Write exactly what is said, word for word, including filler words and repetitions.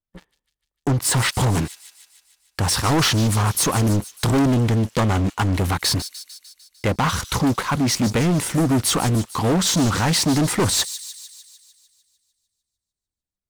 und zersprungen. Das Rauschen war zu einem dröhnenden Donnern angewachsen. Der Bach trug Habbis Libellenflügel zu einem großen, reißenden Fluss.